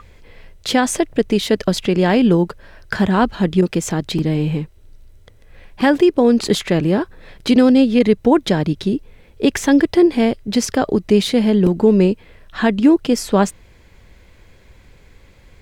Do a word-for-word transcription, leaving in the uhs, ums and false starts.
छियासठ प्रतिशत ऑस्ट्रेलियाई लोग खराब हड्डियों के साथ जी रहे हैं। हेल्दी बोन्स ऑस्ट्रेलिया, जिन्होंने ये रिपोर्ट जारी की, एक संगठन है जिसका उद्देश्य है लोगों में हड्डियों के स्वास्थ्य